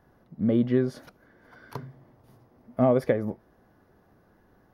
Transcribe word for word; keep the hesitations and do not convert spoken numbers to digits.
mages. Oh, this guy's